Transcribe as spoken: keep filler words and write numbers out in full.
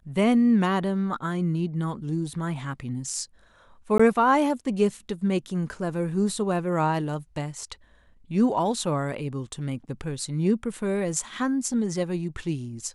Then, madam, I need not lose my happiness, for if I have the gift of making clever whosoever I love best, you also are able to make the person you prefer as handsome as ever you please.